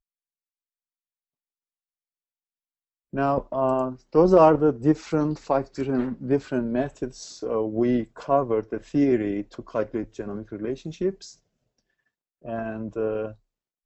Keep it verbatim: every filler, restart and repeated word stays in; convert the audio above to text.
Now, uh, those are the different five different, different methods uh, we covered the theory to calculate genomic relationships. And uh,